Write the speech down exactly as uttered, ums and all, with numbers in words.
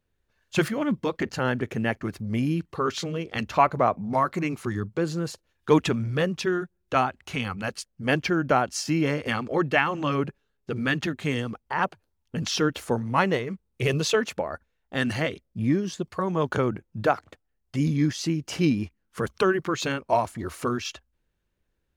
So if you want to book a time to connect with me personally and talk about marketing for your business, go to mentor dot cam. That's mentor dot cam, or download the MentorCam app and search for my name in the search bar. And hey, use the promo code D U C T, D U C T, for thirty percent off your first